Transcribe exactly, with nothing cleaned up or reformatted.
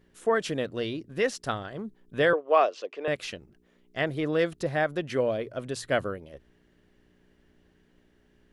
Fortunately, this time, there was a connection, and he lived to have the joy of discovering it.